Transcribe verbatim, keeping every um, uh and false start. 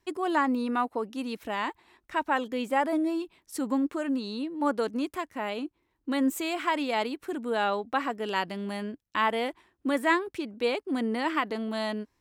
बे गलानि मावख'गिरिफ्रा खाफाल गैजारोङै सुबुंफोरनि मददनि थाखाय मोनसे हारियारि फोर्बोआव बाहागो लादोंमोन आरो मोजां फिडबेक मोननो हादोंमोन।